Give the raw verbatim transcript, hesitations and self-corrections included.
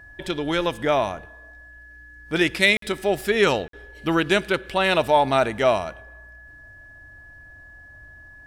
to the will of God, that he came to fulfill the redemptive plan of Almighty God.